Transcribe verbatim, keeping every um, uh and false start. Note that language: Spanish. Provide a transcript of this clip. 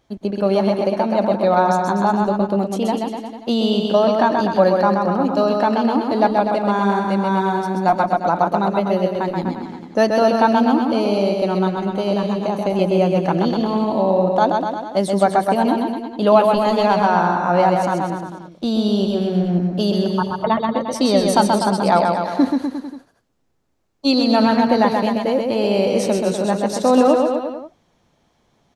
el típico viaje que te cambia porque vas andando con tu mochila y todo el cam y por el campo, ¿no? Y todo el camino es la parte más, de más la, parte, la parte más verde de España. Entonces todo el camino, eh, que normalmente la gente hace diez días de camino o tal, en sus vacaciones, y luego al final llegas a, a ver al santo. Y, y sí, el santo Santiago. Y normalmente la gente, eh, eso lo suele hacer solo.